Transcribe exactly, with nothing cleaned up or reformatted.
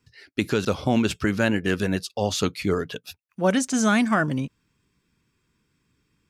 because the home is preventative and it's also curative. What is design harmony?